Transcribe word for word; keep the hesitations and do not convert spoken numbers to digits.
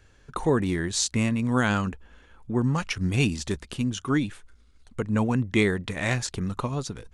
The courtiers standing round were much amazed at the king's grief, but no one dared to ask him the cause of it.